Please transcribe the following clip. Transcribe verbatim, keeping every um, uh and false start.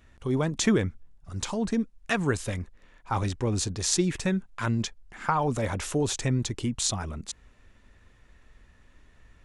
So he went to him and told him everything, how his brothers had deceived him and how they had forced him to keep silent.